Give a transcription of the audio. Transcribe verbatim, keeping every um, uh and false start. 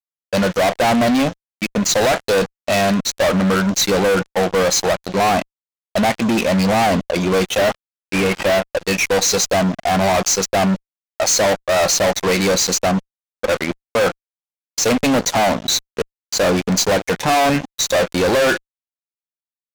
In a drop-down menu, you can select it and start an emergency alert over a selected line. And that can be any line, a U H F, V H F, a digital system, analog system, a self, uh, self radio system, whatever you prefer. Same thing with tones. So you can select your tone, start the alert,